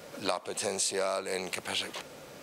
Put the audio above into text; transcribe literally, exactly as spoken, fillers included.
la potencial en